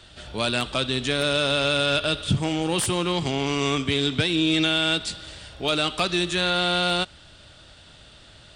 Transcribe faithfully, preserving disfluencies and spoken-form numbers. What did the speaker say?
وَلَقَدْ جَاءَتْهُمْ رُسُلُهُم بِالْبَيِّنَاتِ وَلَقَدْ جَاءَ